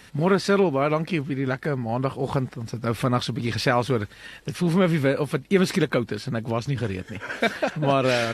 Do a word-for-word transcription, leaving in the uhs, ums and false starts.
Môre Cyril, baie dankie vir die lekker maandagoggend. Ons het nou vinnig so 'n bietjie gesels oor. Dit voel vir my of dit ewe skielik koud is en ek was nie gereed nie. Maar uh,